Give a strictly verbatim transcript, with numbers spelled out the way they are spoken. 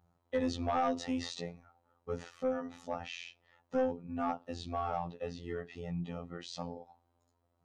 It is mild tasting, with firm flesh, though not as mild as European Dover sole.